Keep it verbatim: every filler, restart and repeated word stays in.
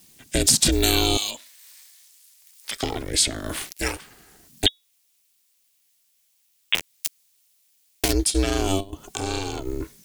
It's to know the God we serve. Yeah. And to know, um...